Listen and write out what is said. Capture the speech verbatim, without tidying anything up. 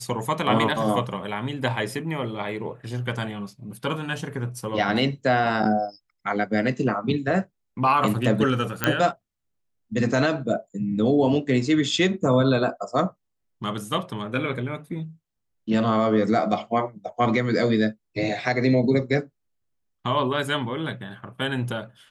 تصرفات العميل اخر اه فتره، العميل ده هيسيبني ولا هيروح لشركه تانية مثلا، نفترض انها شركه اتصالات يعني مثلا. انت على بيانات العميل ده بعرف انت اجيب كل ده، تخيل. بتتنبأ بتتنبأ ان هو ممكن يسيب الشركة ولا لا، صح؟ ما بالظبط، ما ده اللي بكلمك فيه. يا نهار ابيض، لا ده حوار، ده حوار جامد قوي ده. هي الحاجة دي موجودة بجد؟ اه والله زي ما بقول لك، يعني حرفيا انت